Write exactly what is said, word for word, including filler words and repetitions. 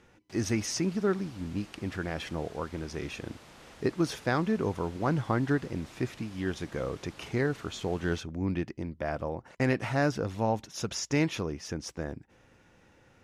is a singularly unique international organization. It was founded over one hundred fifty years ago to care for soldiers wounded in battle, and it has evolved substantially since then.